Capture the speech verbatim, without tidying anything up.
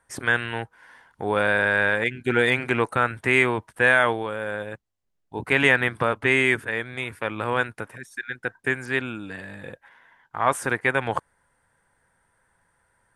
منه، وانجلو انجلو كانتي وبتاع و... وكيليان امبابي، فاهمني؟ فاللي هو انت تحس ان انت بتنزل آه، عصر كده